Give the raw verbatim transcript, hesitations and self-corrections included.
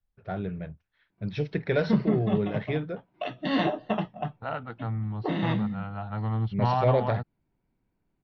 اتعلم منه. انت شفت الكلاسيكو الاخير ده؟ لا ده كان مسخرة، ده, ده احنا كنا بنسمعه أنا مسخره وواحد.